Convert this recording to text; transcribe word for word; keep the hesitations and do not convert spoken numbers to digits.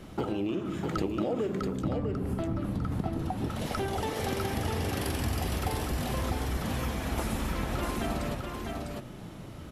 Yang ini truk modern, truk modern.